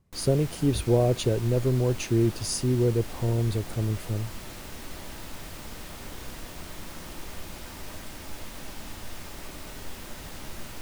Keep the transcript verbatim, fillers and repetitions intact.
Sunny keeps watch at Nevermore Tree to see where the poems are coming from.